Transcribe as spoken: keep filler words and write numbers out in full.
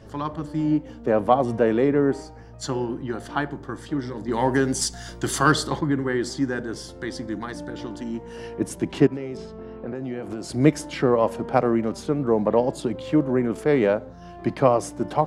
Encephalopathy, there are vasodilators, so you have hypoperfusion of the organs. The first organ where you see that is basically my specialty. It's the kidneys. And then you have this mixture of hepatorenal syndrome, but also acute renal failure, because the